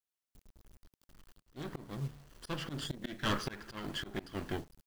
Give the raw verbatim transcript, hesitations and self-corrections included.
É, concordo. Sabes quantos sindicatos é que estão? Desculpa, interrompeu.